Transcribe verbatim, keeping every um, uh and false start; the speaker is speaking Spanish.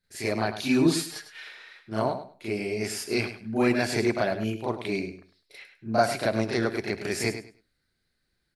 se llama Accused, ¿no? Que es, es buena serie para mí porque básicamente lo que te presenta